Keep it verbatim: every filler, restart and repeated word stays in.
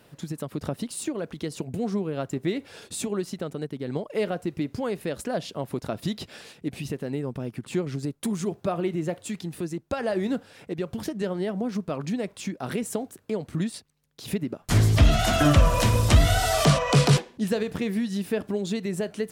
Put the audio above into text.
tout cet infotrafic sur l'application Bonjour R A T P, sur le site internet également r a t p point f r slash infotrafic. Et puis cette année dans Paris Culture, je vous ai toujours parlé des actus qui ne faisaient pas la une. Et bien pour cette dernière, moi je vous parle d'une actu récente et en plus qui fait débat. Ils avaient prévu d'y faire plonger des athlètes